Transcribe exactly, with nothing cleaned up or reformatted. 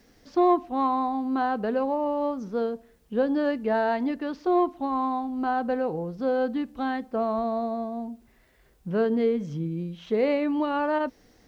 Cent francs, ma belle rose, je ne gagne que cent francs, ma belle rose du printemps. Venez-y chez moi la